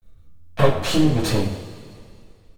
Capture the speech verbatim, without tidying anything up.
At puberty.